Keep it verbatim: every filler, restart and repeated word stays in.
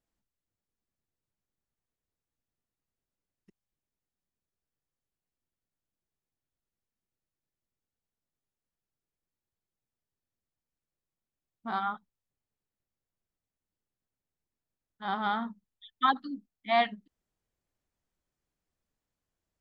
हाँ हाँ हाँ हाँ तू ऐड।